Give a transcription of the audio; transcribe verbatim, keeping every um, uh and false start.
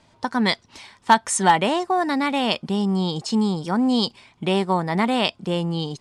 トコム。ファックスは ゼロごーななゼロ ゼロにーいちにーよんにー、ゼロごーななゼロ ゼロにーいちにー